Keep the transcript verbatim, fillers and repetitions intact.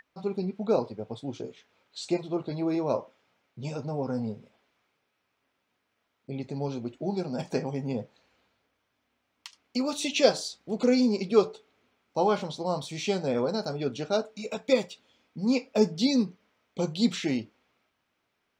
только не пугал тебя, послушаешь, с кем ты только не воевал, ни одного ранения. Или ты, может быть, умер на этой войне. И вот сейчас в Украине идет, по вашим словам, священная война, там идет джихад, и опять ни один погибший